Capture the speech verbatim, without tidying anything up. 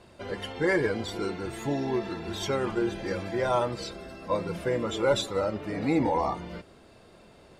experience the, the food, the service, the ambiance of the famous restaurant in Imola.